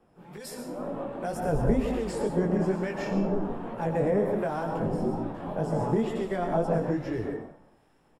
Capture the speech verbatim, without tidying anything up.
Wissen, dass das Wichtigste für diese Menschen eine helfende Hand ist. Das ist wichtiger als ein Budget.